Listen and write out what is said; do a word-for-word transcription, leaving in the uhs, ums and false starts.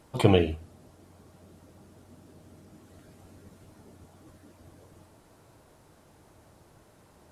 alchemy